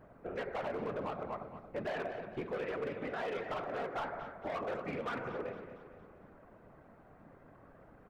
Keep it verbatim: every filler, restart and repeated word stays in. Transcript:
കൃത്യക്കാരനും കൊണ്ട് മാത്രമാണ്. എന്തായാലും ഈ കൊലയെ പിടിപ്പിനായരെ കാത്തു നിൽക്കാൻ കോൺഗ്രസ് തീരുമാനിച്ചിട്ടുണ്ട്.